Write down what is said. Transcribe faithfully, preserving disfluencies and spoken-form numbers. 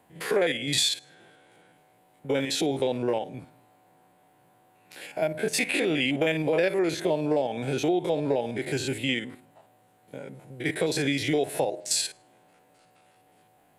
praise when it's all gone wrong. And particularly when whatever has gone wrong has all gone wrong because of you, uh, because it is your fault.